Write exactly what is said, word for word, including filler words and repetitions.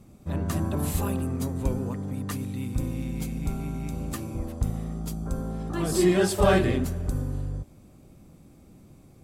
and end up fighting over what we believe. I see us fighting.